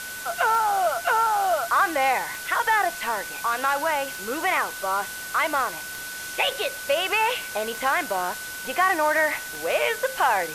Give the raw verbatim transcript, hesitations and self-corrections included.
On there. How about a target? On my way. Moving out, boss. I'm on it. Take it, baby! Anytime, boss. You got an order? Where's the party?